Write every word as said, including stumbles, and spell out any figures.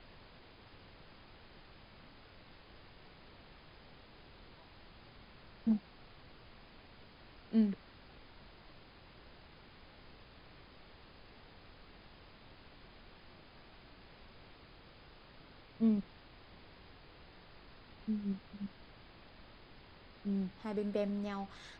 Ừm. Ừm. Ừm. Ừm, ừm. Ừm, hai bên bem nhau.